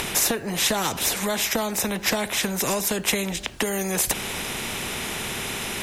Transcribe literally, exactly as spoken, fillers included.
Certain shops, restaurants, and attractions also changed during this time.